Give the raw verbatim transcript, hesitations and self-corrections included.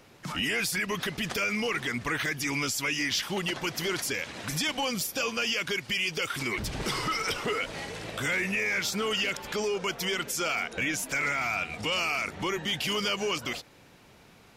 Если бы капитан Морган проходил на своей шхуне по Тверце, где бы он встал на якорь передохнуть? Конечно, у яхт-клуба Тверца. Ресторан, бар, барбекю на воздухе.